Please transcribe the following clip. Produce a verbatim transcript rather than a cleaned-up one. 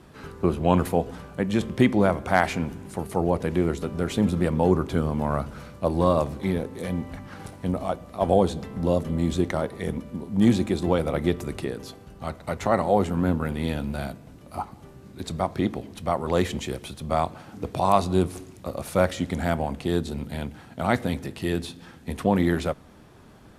It was wonderful. It just people who have a passion for, for what they do. There's there seems to be a motor to them or a, a love. You know, and and I, I've always loved music. I, and music is the way that I get to the kids. I, I try to always remember in the end that uh, it's about people. It's about relationships. It's about the positive uh, effects you can have on kids. And and and I think that kids in twenty years.